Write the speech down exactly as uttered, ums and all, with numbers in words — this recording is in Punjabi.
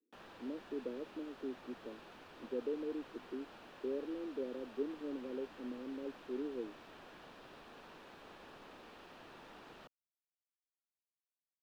ਮੈਂ ਉਦਾਸ ਮਹਿਸੂਸ ਕੀਤਾ ਜਦੋਂ ਮੇਰੀ ਛੁੱਟੀ ਏਅਰਲਾਈਨ ਦੁਆਰਾ ਗੁੰਮ ਹੋਣ ਵਾਲੇ ਸਮਾਨ ਨਾਲ ਸ਼ੁਰੂ ਹੋਈ।